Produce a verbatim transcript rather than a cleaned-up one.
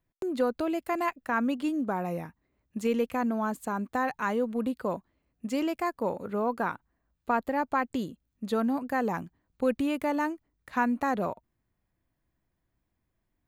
ᱤᱧ ᱡᱚᱛᱚ ᱞᱮᱠᱟᱱᱟᱜ ᱠᱟᱹᱢᱤᱜᱤᱧ ᱵᱟᱲᱟᱭᱟ, ᱡᱮᱞᱮᱠᱟ ᱱᱚᱣᱟ ᱥᱟᱱᱛᱟᱲ ᱟᱭᱚ ᱵᱩᱰᱤᱠᱚ ᱡᱮᱞᱮᱠᱟ ᱠᱚ ᱨᱚᱜᱼᱟ, ᱯᱟᱛᱲᱟ ᱯᱟᱹᱴᱤ, ᱡᱚᱱᱚᱜ ᱜᱟᱞᱟᱝ, ᱯᱟᱹᱴᱭᱟᱹ ᱜᱟᱞᱟᱝ, ᱠᱷᱟᱱᱛᱟ ᱨᱚᱜ᱾